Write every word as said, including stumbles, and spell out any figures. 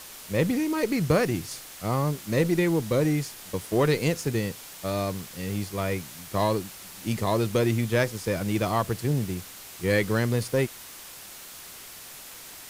maybe they might be buddies. Um, maybe they were buddies before the incident. Um, and he's like, called, he called his buddy Hue Jackson, said, I need an opportunity. You're at Grambling State.